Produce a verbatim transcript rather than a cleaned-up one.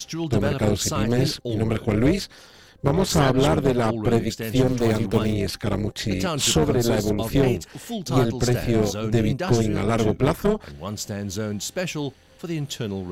Mercados y Pymes. Mi nombre es Juan Luis. Vamos a hablar de la predicción de Anthony Scaramucci sobre la evolución y el precio de Bitcoin a largo plazo.